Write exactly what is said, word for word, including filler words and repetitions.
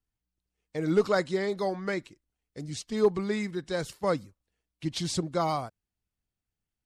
and it look like you ain't going to make it, and you still believe that that's for you, get you some God.